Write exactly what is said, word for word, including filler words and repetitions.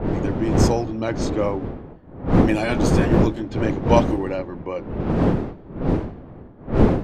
I mean, they're being sold in Mexico. I mean, I understand you're looking to make a buck or whatever, but